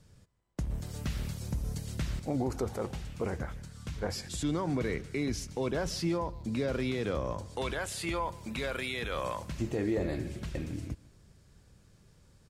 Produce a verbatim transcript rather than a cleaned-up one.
Un gusto estar por acá. Gracias. Su nombre es Horacio Guerriero. Horacio Guerriero. Si te vienen en